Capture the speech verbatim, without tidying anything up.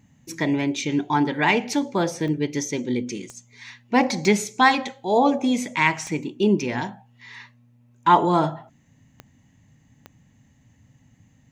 Convention on the Rights of Persons with Disabilities. But despite all these acts in India, our